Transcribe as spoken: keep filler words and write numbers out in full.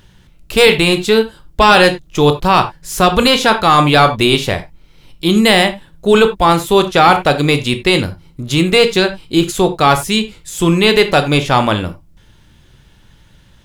खेढें च भारत चौथा सभनें शा कामयाब देश ऐ। इ'न्नै कुल पंज सौ चार तगमे जित्ते न, जिं'दे च इक सौ कासी सुन्ने दे तगमे शामल न।